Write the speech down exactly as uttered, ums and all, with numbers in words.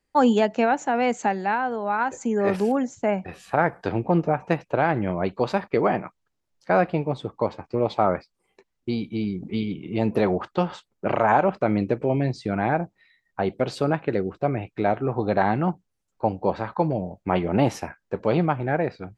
Oh, ¿y a qué vas a ver? ¿Salado, ácido, Es, dulce? exacto, es un contraste extraño. Hay cosas que, bueno, cada quien con sus cosas, tú lo sabes. Y, y, y, y entre gustos raros también te puedo mencionar, hay personas que le gusta mezclar los granos con cosas como mayonesa. ¿Te puedes imaginar eso?